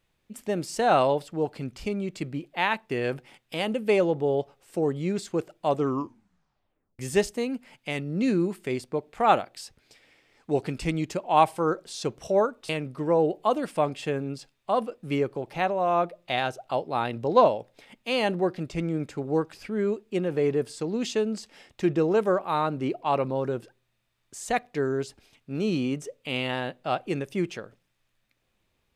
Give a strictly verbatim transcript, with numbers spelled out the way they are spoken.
themselves will continue to be active and available for use with other existing and new Facebook products. We'll continue to offer support and grow other functions of Vehicle Catalog as outlined below. And we're continuing to work through innovative solutions to deliver on the automotive sector's needs and uh, in the future.